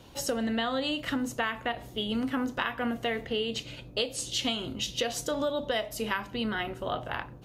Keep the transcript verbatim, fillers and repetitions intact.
So when the melody comes back, that theme comes back on the third page, it's changed just a little bit, so you have to be mindful of that.